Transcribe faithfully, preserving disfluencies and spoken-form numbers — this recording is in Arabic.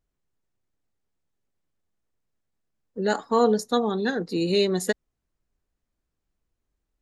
لا خالص طبعا، لا دي هي مسائل.